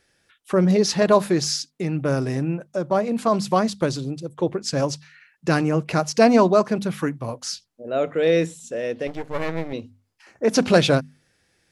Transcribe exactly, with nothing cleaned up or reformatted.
From his head office in Berlin, uh, by Infarm's Vice President of Corporate Sales, Daniel Katz. Daniel, welcome to Fruitbox. Hello, Chris. Uh, thank you for having me. It's a pleasure.